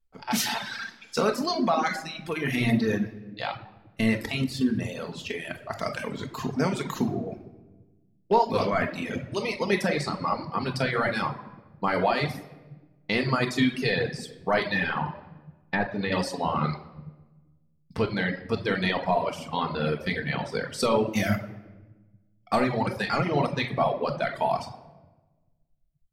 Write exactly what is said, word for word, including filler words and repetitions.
So it's a little box that you put your hand in. Yeah. And it paints your nails, J F. I thought that was a cool. That was a cool. Well, little look, idea. Let me let me tell you something. I'm I'm going to tell you right now. My wife and my two kids right now at the nail salon putting their put their nail polish on the fingernails there. So yeah. I don't even want to think. I don't even want to think about what that cost.